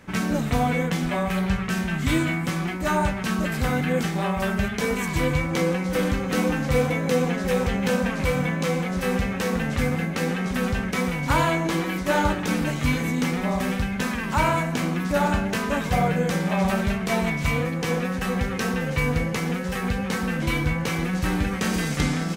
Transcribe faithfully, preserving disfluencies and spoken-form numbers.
The harder part, you've got the kinder heart, and there's I've got the easy part, I've got the harder part, and that's